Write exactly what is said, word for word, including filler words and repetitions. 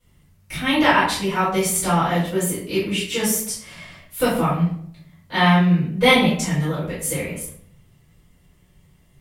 Kind of actually how this started was it, it was just for fun. Um, then it turned a little bit serious.